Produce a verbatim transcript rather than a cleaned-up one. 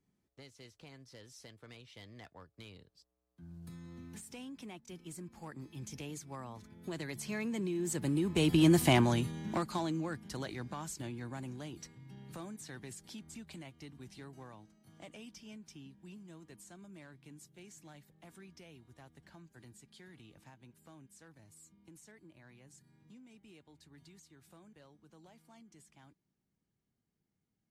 This is Kansas Information Network News. Staying connected is important in today's world. Whether it's hearing the news of a new baby in the family or calling work to let your boss know you're running late, phone service keeps you connected with your world. At A T and T, we know that some Americans face life every day without the comfort and security of having phone service. In certain areas, you may be able to reduce your phone bill with a Lifeline discount